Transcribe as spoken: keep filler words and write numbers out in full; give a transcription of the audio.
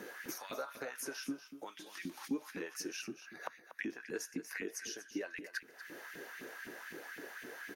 Im Vorderpfälzischen und dem Kurpfälzischen bildet es die pfälzische Dialektik.